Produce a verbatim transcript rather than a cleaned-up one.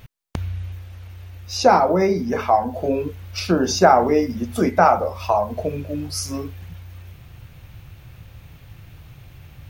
夏威夷航空是夏威夷最大的航空公司。